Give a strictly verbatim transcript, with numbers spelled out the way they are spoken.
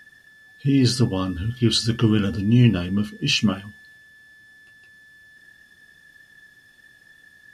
He is the one who gives the gorilla the new name of Ishmael.